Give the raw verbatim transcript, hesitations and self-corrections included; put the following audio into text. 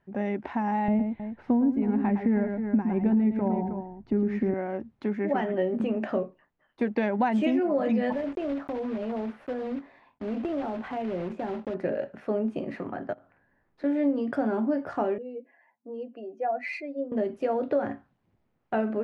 被拍风景，还是买一个那种就是就是万能镜头，就对万镜头。其实我觉得镜头没有分一定要拍人像或者风景什么的，就是你可能会考虑你比较适应的焦段，而不